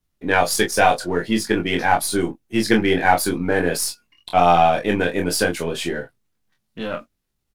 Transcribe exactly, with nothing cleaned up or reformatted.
now sticks out to where he's going to be an absolute he's going to be an absolute menace uh, in the in the Central this year. Yeah.